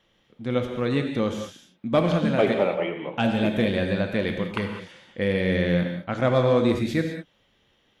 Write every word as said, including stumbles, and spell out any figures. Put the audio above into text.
de los proyectos... Vamos al de la, te... al de la tele, al de la tele, porque eh, has grabado diecisiete.